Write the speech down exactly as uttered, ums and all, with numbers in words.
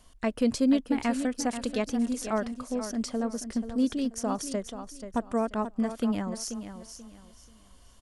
I continued my efforts after getting these articles until I was completely exhausted, but brought up nothing else.